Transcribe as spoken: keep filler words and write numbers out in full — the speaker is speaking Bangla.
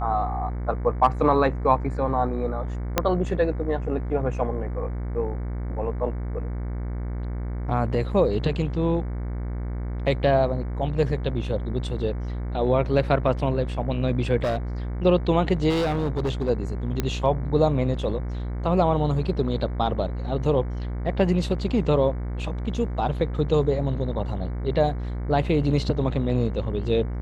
তারপর পার্সোনাল লাইফকে অফিসেও না নিয়ে নাও, টোটাল বিষয়টাকে তুমি আসলে কিভাবে সমন্বয় করো তো বলো তো অল্প করে। আহ দেখো, এটা কিন্তু একটা মানে কমপ্লেক্স একটা বিষয় আর কি, বুঝছো, যে ওয়ার্ক লাইফ আর পার্সোনাল লাইফ সমন্বয় বিষয়টা। ধরো তোমাকে যে আমি উপদেশগুলো দিয়েছি, তুমি যদি সবগুলা মেনে চলো তাহলে আমার মনে হয় কি তুমি এটা পারবা আর কি। আর ধরো একটা জিনিস হচ্ছে কি, ধরো সবকিছু পারফেক্ট হইতে হবে এমন কোনো কথা নাই, এটা লাইফে এই জিনিসটা তোমাকে মেনে নিতে হবে যে